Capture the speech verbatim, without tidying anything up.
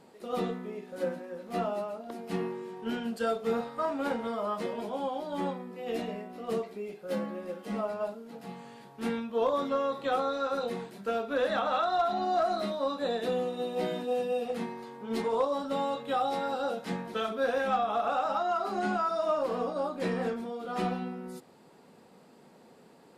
तो भी हर जब हम ना होंगे तो भी हर बार बोलो क्या तब आओगे, बोलो क्या तब आओगे मोरा।